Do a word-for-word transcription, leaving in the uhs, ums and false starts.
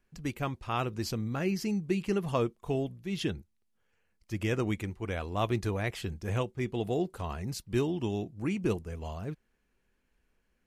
to become part of this amazing beacon of hope called Vision. Together we can put our love into action to help people of all kinds build or rebuild their lives.